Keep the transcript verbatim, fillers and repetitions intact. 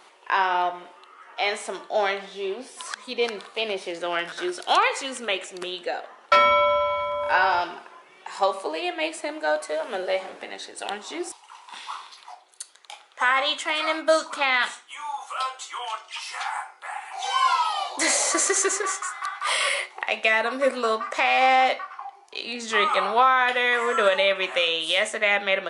um, and some orange juice. He didn't finish his orange juice. Orange juice makes me go. Um, hopefully it makes him go too. I'm gonna let him finish his orange juice. Potty training boot camp. You've earned your jam badge. I got him his little pad. He's drinking water. We're doing everything. Yesterday I made him a